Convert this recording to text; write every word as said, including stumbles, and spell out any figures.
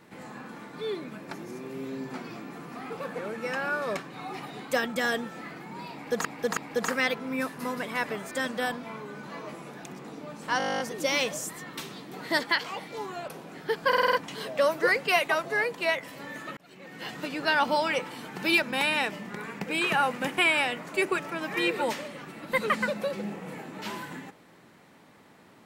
Here we go. Dun dun. The, the, the dramatic moment happens. Dun dun. How does it taste? Don't drink it. Don't drink it. But you gotta hold it. Be a man. Be a man. Do it for the people.